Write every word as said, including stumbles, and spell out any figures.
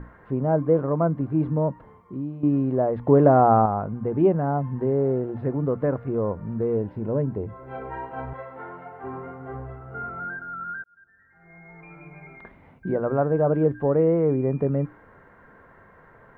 final del romanticismo y la escuela de Viena del segundo tercio del siglo veinte. Y al hablar de Gabriel Fauré, evidentemente